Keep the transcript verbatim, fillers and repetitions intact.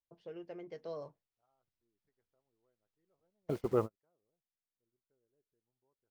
absolutamente todo. Ah, sí, sí que está muy bueno. Aquí los venden en el supermercado, ¿eh? El dulce de leche en un bote